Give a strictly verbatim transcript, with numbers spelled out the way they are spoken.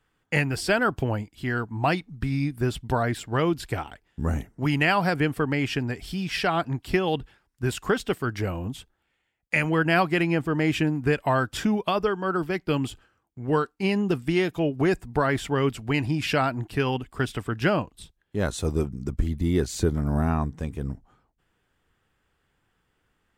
And the center point here might be this Bryce Rhodes guy. Right. We now have information that he shot and killed this Christopher Jones, and we're now getting information that our two other murder victims were in the vehicle with Bryce Rhodes when he shot and killed Christopher Jones. Yeah, so the, the P D is sitting around thinking,